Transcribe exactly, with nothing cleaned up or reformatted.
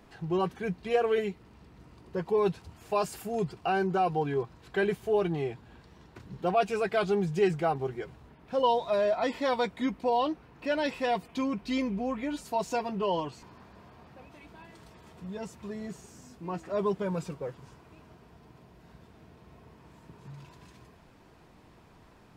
был открыт первый такой вот фастфуд эй энд дабл ю в Калифорнии. Давайте закажем здесь гамбургер. Hello, uh, I have a coupon. Can I have two teen burgers for seven dollars? seven thirty-five? Yes, please. Must I will pay MasterCard.